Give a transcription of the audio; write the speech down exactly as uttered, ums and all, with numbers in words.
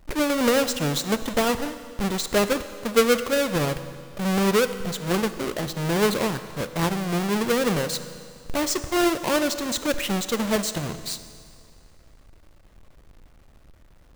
The young masters looked about him and discovered the village graveyard, and made it as wonderful as Noah's Ark for Adam naming the animals, by supplying honest inscriptions to the headstones.